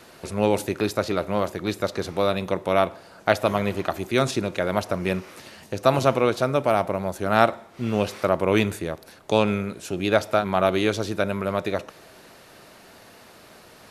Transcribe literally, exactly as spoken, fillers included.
los nuevos ciclistas y las nuevas ciclistas que se puedan incorporar a esta magnífica afición, sino que además también estamos aprovechando para promocionar nuestra provincia con subidas tan maravillosas y tan emblemáticas